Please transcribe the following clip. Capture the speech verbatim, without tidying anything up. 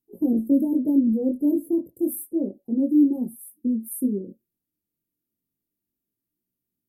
Caiff ei ddarganfod ger siop Tesco yn y ddinas ddydd Sul.